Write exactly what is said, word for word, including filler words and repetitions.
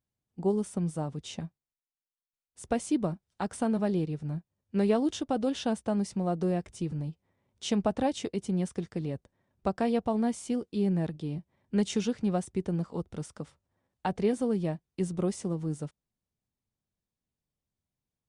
Голосом завуча. Спасибо, Оксана Валерьевна, но я лучше подольше останусь молодой и активной, чем потрачу эти несколько лет, пока я полна сил и энергии, на чужих невоспитанных отпрысков. Отрезала я и сбросила вызов.